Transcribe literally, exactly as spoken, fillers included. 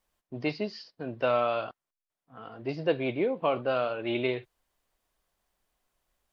This is the uh, this is the video for the relay.